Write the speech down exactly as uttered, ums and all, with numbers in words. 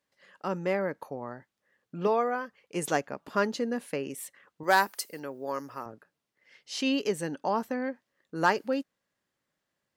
AmeriCorps. Laura is like a punch in the face, wrapped in a warm hug. She is an author, lightweight